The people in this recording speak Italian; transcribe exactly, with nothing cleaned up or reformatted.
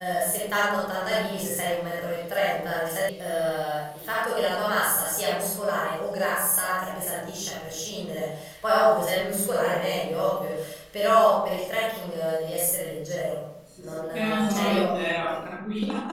eh, settanta ottanta chili se sei un metro e trenta. Eh, il fatto che la tua massa sia muscolare o grassa ti appesantisce a prescindere. Poi ovvio, se è muscolare meglio, ovvio, però per il trekking devi essere leggero. Non, che non cioè io tranquilla.